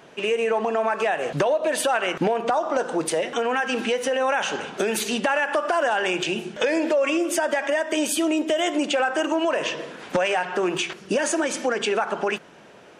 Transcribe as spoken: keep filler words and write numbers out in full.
Imobiliarii româno-maghiare. Două persoane montau plăcuțe în una din piețele orașului, în sfidarea totală a legii, în dorința de a crea tensiuni interetnice la Târgu Mureș. Păi atunci, ia să mai spună cineva că poliția